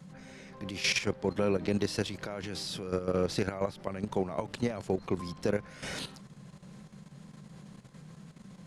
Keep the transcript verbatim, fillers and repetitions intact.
když podle legendy se říká, že si hrála s panenkou na okně a foukl vítr.